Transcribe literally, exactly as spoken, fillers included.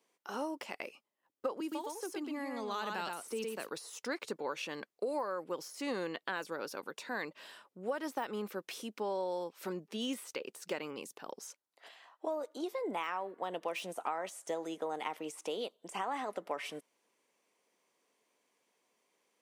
Okay. But we've, we've also, also been, been hearing a lot about, about states, states that restrict abortion or will soon, as Roe is overturned. What does that mean for people from these states getting these pills? Well, even now, when abortions are still legal in every state, telehealth abortions